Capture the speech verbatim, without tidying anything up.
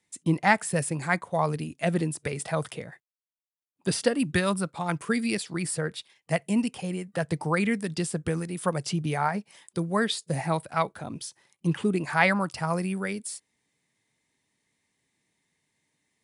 in accessing high-quality, evidence-based healthcare. The study builds upon previous research that indicated that the greater the disability from a T B I, the worse the health outcomes, including higher mortality rates